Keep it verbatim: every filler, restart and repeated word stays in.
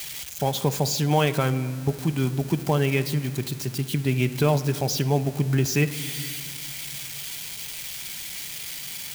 Je pense qu'offensivement, il y a quand même beaucoup de, beaucoup de points négatifs du côté de cette équipe des Gators. Défensivement, beaucoup de blessés.